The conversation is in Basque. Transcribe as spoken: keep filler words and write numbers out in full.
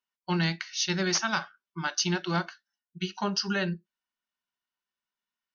Honek xede bezala matxinatuak bi kontsulen